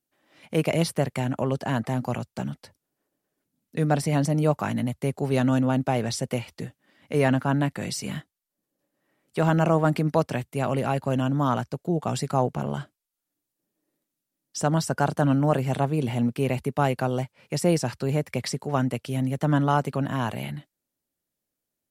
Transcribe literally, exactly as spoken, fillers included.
Eikä Esterkään ollut ääntään korottanut. Ymmärsihän sen jokainen, ettei kuvia noin vain päivässä tehty, ei ainakaan näköisiä. Johanna rouvankin potrettia oli aikoinaan maalattu kuukausikaupalla. Samassa kartanon nuori herra Wilhelm kiirehti paikalle ja seisahtui hetkeksi kuvantekijän ja tämän laatikon ääreen.